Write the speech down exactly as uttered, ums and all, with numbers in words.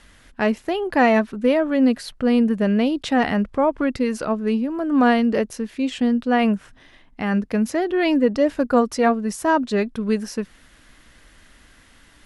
I think I have therein explained the nature and properties of the human mind at sufficient length, and considering the difficulty of the subject with sufficient